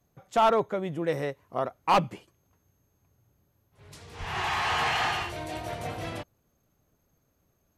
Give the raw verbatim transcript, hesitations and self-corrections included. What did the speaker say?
चारों कवि जुड़े हैं और आप भी।